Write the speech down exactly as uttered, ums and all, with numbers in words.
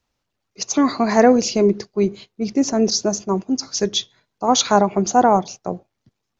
Бяцхан охин хариу хэлэхээ мэдэхгүй мэгдэн сандарснаас номхон зогсож доош харан хумсаараа оролдов.